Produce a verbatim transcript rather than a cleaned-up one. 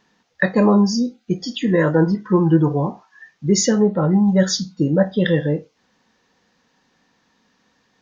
Akamanzi est titulaire d'un diplôme de droit décerné par l'université Makerere.